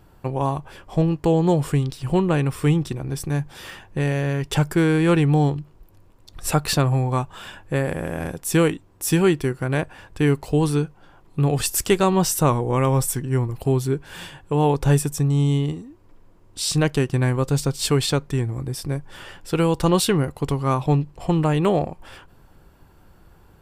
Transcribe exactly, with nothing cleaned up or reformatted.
は本当の雰囲気、本来の雰囲気なんですね。えー、客よりも作者の方が、えー、強い、強いというかね、という構図の押し付けがましさを表すような構図を大切にしなきゃいけない私たち消費者っていうのはですね、それを楽しむことが 本, 本来の